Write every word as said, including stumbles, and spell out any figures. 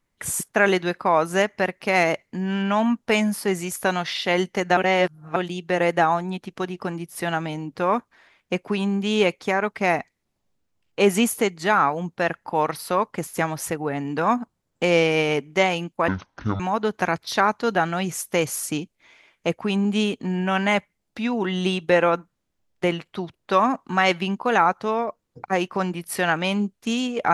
tra le due cose perché non penso esistano scelte da breve libere da ogni tipo di condizionamento e quindi è chiaro che esiste già un percorso che stiamo seguendo ed è in qualche modo tracciato da noi stessi e quindi non è più libero del tutto, ma è vincolato ai condizionamenti,